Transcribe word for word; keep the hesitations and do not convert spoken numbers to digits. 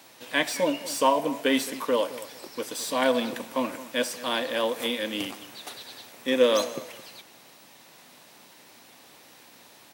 Excellent solvent-based acrylic with a silane component, S I L A N E. It uh,